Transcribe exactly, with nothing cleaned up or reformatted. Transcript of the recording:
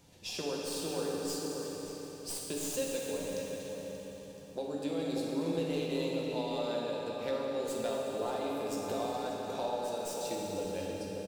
short stories. Specifically, what we're doing is ruminating on the parables about life as God calls us to live it.